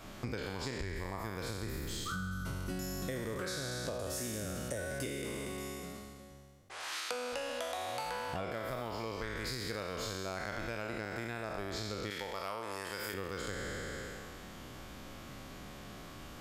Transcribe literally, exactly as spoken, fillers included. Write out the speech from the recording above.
Europresa patrocina el tiempo. Alcanzamos los veintiséis grados en la capital alicantina. La previsión del tiempo para hoy es de cielos despejados.